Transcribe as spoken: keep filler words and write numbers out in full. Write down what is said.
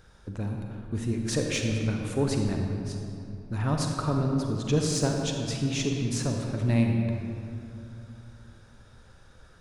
that, with the exception of about forty members, the House of Commons was just such as he should himself have named.